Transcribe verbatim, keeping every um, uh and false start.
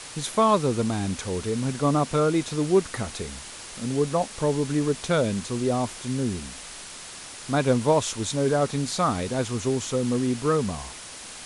His father, the man told him, had gone up early to the wood-cutting, and would not probably return till the afternoon. Madame Voss was no doubt inside, as was also Marie Bromar.